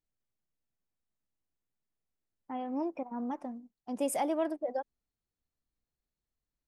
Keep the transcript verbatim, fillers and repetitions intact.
ايوه ممكن عامة. انت اسألي برضو في إدارة.